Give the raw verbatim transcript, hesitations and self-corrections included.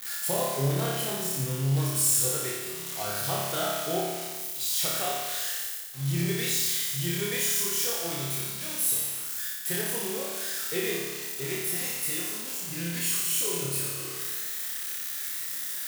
Falan oynarken inanılmaz bir sırada bekliyorum. Hatta o şakal yirmi beş yirmi beş kuruşa oynatıyor biliyor musun? Telefonumu evet evet evet telefonumu yirmi beş kuruşa oynatıyor.